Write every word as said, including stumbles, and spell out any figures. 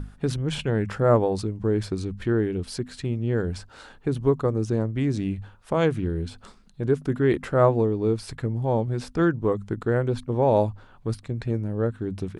His missionary travels embraces a period of sixteen years, his book on the Zambezi, five years, and if the great traveler lives to come home, his third book, the grandest of all, must contain the records of